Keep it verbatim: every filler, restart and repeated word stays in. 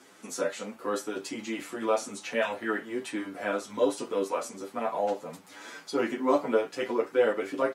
section. Of course, the T G Free Lessons channel here at YouTube has most of those lessons, if not all of them. So you're welcome to take a look there. But if you'd like